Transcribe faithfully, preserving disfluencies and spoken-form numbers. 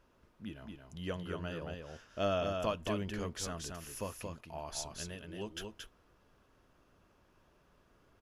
you know, you know younger, younger male, male uh, uh, thought doing, doing coke, coke sounded, sounded fucking, fucking awesome, awesome. And, it, and it looked, looked